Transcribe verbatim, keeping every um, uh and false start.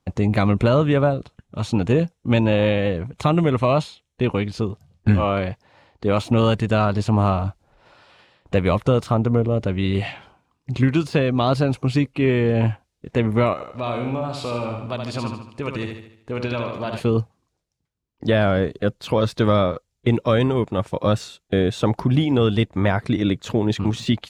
at det er en gammel plade, vi har valgt, og sådan er det. Men øh, Trændemølle for os, det er rykketid. Mm. Og øh, det er også noget af det, der ligesom har... Da vi opdagede Trændemøller, da vi lyttede til meget til hans musik, øh, da vi var, var yngre, så var det ligesom... Det var det, det, var det der var, var det fede. Ja, jeg tror også, det var en øjenåbner for os, øh, som kunne lide noget lidt mærkelig elektronisk mm. musik,